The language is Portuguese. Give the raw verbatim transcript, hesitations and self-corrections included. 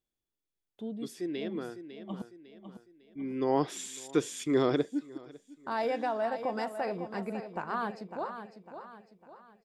Tudo No escuro. cinema? cinema? cinema? Nossa senhora. Aí a galera começa a gritar, tipo, ah, tipo, ah, tipo, ah, tipo, ah.